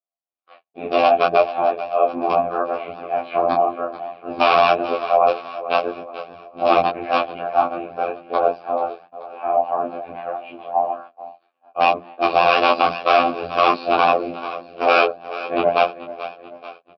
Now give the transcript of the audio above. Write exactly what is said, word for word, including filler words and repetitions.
You get the best part of longer versus the extra longer. Now the color is one of the passenger companies, but it does tell us how hard the constructions are. Um, the line of my friends is so slow, where they were having